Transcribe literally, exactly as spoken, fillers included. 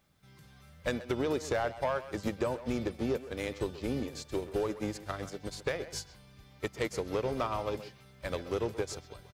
And the really sad part is you don't need to be a financial genius to avoid these kinds of mistakes. It takes a little knowledge and a little discipline.